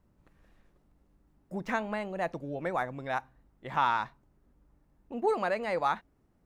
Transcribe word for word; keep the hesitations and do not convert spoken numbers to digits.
กูช่างแม่งก็ได้ตัวกูไม่ไหวกับมึงละไอ้ห่ามึงพูดออกมาได้ไงวะ